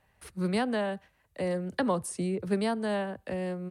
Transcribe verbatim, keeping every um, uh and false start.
wymianę um, emocji, wymianę um,